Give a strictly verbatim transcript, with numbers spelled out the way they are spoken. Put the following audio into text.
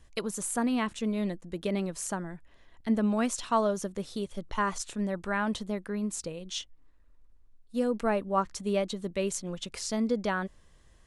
It was a sunny afternoon at the beginning of summer, and the moist hollows of the heath had passed from their brown to their green stage. Yeobright walked to the edge of the basin which extended down